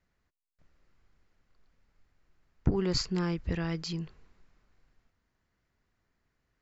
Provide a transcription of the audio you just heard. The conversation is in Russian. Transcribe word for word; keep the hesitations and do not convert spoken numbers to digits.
пуля снайпера один